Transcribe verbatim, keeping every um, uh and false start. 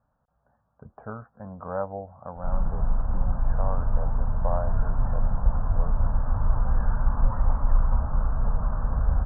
The turf and gravel around it seemed charred as if by her sudden explosion.